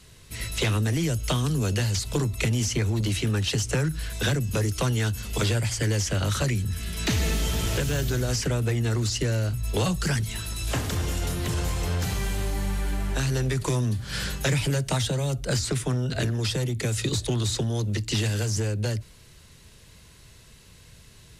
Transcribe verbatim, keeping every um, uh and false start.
في عملية طعن ودهس قرب كنيس يهودي في مانشستر غرب بريطانيا وجرح ثلاثة آخرين. تبادل أسرى بين روسيا وأوكرانيا. أهلا بكم. رحلة عشرات السفن المشاركة في أسطول الصمود باتجاه غزة بات